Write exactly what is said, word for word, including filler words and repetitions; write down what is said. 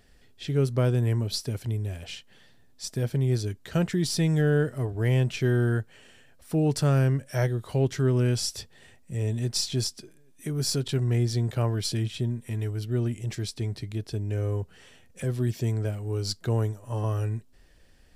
She goes by the name of Stephanie Nash. Stephanie is a country singer, a rancher, full-time agriculturalist, and it's just, it was such an amazing conversation, and it was really interesting to get to know everything that was going on.